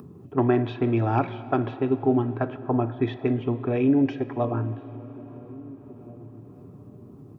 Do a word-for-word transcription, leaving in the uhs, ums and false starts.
Instruments similars van ser documentats com a existents a Ucraïna un segle abans.